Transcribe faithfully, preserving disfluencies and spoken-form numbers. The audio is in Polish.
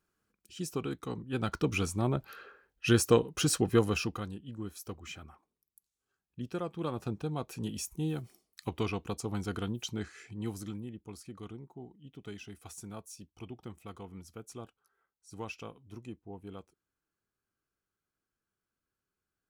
Historykom jednak dobrze znane, że jest to przysłowiowe szukanie igły w stogu siana. Literatura na ten temat nie istnieje, autorzy opracowań zagranicznych nie uwzględnili polskiego rynku i tutejszej fascynacji produktem flagowym z Wetzlar, zwłaszcza w drugiej połowie lat